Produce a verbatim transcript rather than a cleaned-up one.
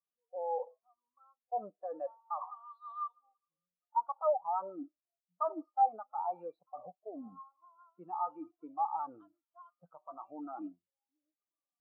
o Internet apps. Ang katawhan, bansay na kaayo sa paghukom, pinaagig timaan sa kapanahunan.